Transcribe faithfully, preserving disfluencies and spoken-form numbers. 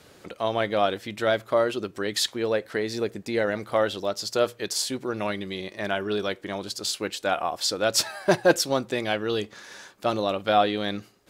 Oh my god, if you drive cars where the brakes squeal like crazy, like the D R M cars or lots of stuff, it's super annoying to me, and I really like being able just to switch that off. So that's that's one thing I really found a lot of value in.